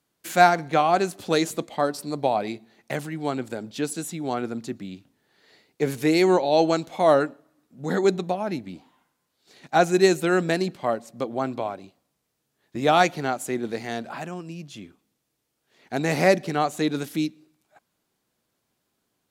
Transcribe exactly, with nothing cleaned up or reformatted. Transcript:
In fact, God has placed the parts in the body, every one of them, just as he wanted them to be. If they were all one part, where would the body be? As it is, there are many parts, but one body. The eye cannot say to the hand, I don't need you. And the head cannot say to the feet,